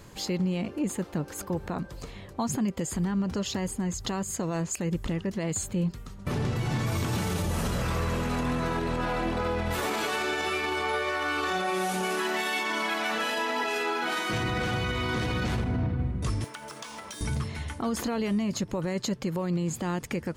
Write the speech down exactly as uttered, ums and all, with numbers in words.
opširnije iza tog skupa. Ostanite sa nama do šesnaest časova, sledi pregled vesti. Australija neće povećati vojne izdatke kako